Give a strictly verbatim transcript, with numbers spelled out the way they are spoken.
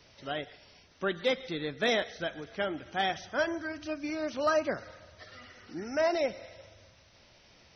They predicted events that would come to pass hundreds of years later. Many